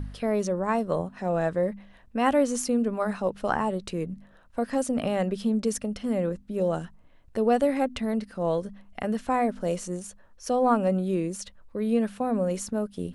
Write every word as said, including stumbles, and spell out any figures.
Carrie's arrival, however, matters assumed a more hopeful attitude, for Cousin Anne became discontented with Beulah. The weather had turned cold, and the fireplaces, so long unused, were uniformly smoky.